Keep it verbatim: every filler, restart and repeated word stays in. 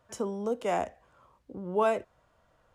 to look at what